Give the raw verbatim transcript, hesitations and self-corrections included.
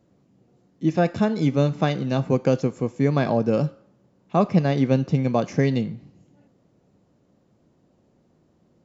if I can't even find enough worker to fulfil my order how can I even think about training